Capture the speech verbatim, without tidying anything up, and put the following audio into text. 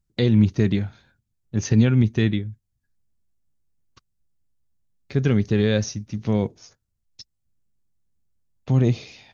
El misterio. El señor misterio. ¿Qué otro misterio era así, tipo, por ej-